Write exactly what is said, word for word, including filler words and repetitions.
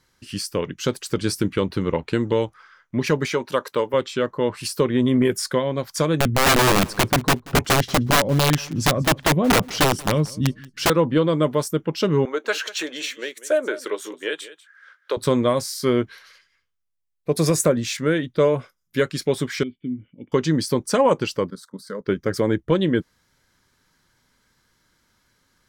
historii, przed czterdziestym piątym rokiem, bo musiałby się traktować jako historię niemiecką. Ona wcale nie była niemiecka, tylko po części była ona już zaadaptowana przez nas i przerobiona na własne potrzeby, bo my też chcieliśmy i chcemy zrozumieć to, co nas, to, co zastaliśmy i to, w jaki sposób się tym obchodzimy. Stąd cała też ta dyskusja o tej tak zwanej poniemieckiej